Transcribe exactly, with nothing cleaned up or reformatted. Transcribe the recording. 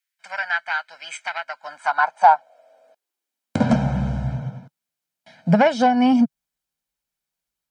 Otvorená táto výstava do konca marca. Dve ženy